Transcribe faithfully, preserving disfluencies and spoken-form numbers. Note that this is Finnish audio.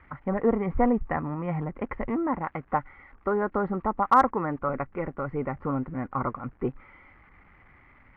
Ja mä yritin selittää mun miehelle, että eikö sä ymmärrä, että toi ja toi sun tapa argumentoida kertoo siitä, että sun on tämmönen arrogantti